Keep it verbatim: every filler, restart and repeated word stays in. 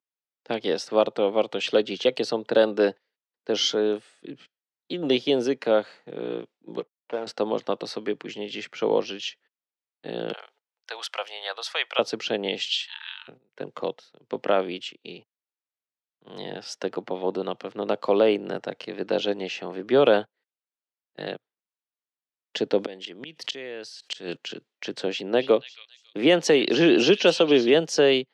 Tak jest, warto, warto śledzić, jakie są trendy też y, w w innych językach, y, bo często można to sobie później gdzieś przełożyć, y, te usprawnienia do swojej pracy przenieść, y, ten kod poprawić i y, z tego powodu na pewno na kolejne takie wydarzenie się wybiorę. Y, Czy to będzie Meet.js, czy, czy, czy coś innego. Więcej, ży, życzę sobie więcej